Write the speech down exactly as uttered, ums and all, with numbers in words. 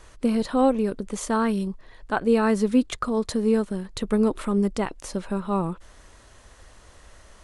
They had hardly uttered the sighing that the eyes of each called to the other to bring up from the depths of her heart.